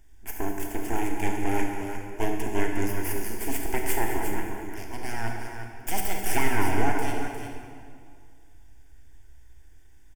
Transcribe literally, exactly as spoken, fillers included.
Folks to try and get more into their businesses. It's just a big circle. And uh, just in general, working